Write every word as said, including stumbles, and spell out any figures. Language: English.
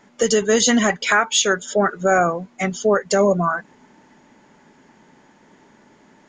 The division had captured Fort Vaux and Fort Douaumont.